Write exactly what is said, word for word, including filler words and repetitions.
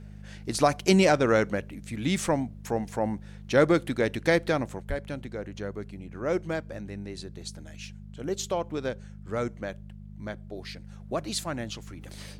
It's like any other road map. If you leave from, from, from Joburg to go to Cape Town, or from Cape Town to go to Joburg, you need a road map, and then there's a destination. So let's start with a road map, map portion. What is financial freedom?